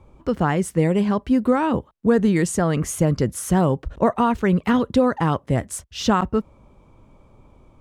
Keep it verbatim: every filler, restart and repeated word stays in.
Shopify's there to help you grow. Whether you're selling scented soap or offering outdoor outfits, Shopify